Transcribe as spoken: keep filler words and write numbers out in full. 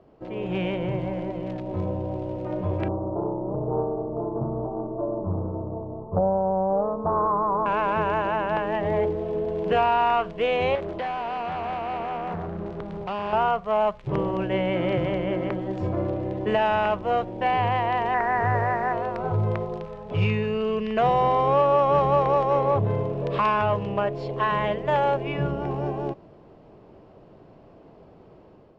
The victim of a foolish love affair. You know how much I love you.